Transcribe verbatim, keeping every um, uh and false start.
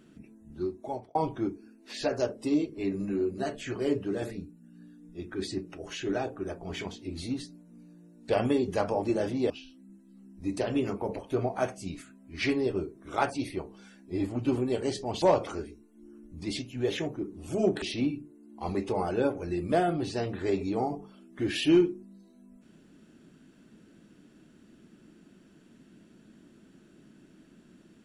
de comprendre que s'adapter est le naturel de la vie, et que c'est pour cela que la conscience existe, permet d'aborder la vie, détermine un comportement actif, généreux, gratifiant, et vous devenez responsable de votre vie, des situations que vous créez en mettant à l'œuvre les mêmes ingrédients que ceux